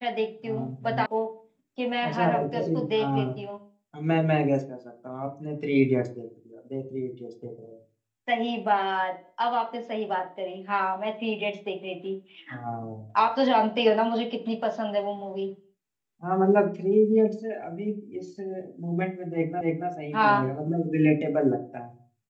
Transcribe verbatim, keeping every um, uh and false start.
मैं देखती हूँ, बताओ कि मैं अच्छा हर हफ्ते उसको देख लेती हूँ। मैं मैं गैस कर सकता हूँ, आपने थ्री इडियट्स देख लिया, देख थ्री इडियट्स देख रहे हो। सही बात, अब आपने सही बात करी। हाँ, मैं थ्री इडियट्स देख रही थी। हाँ आप तो जानते ही हो ना मुझे कितनी पसंद है वो मूवी। हाँ, मतलब थ्री इडियट्स अभी इस मोमेंट में देखना देखना सही नहीं हाँ, रहेगा, मतलब रिलेटेबल लगता है।